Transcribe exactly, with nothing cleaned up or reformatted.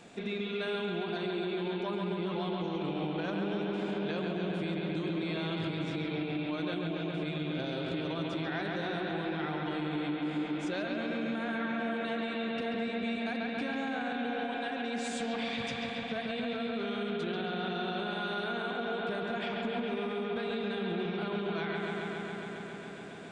الله أن يطهر قلوبهم لهم في الدنيا خزي ولهم في الآخرة عذاب عظيم سماعون للكذب أكالون للسحت فإن جاءوك فاحكم بينهم أو أعرض